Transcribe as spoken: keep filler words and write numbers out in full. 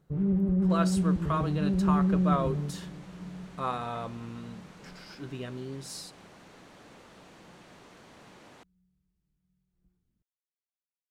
Plus, we're probably going to talk about um, the Emmys.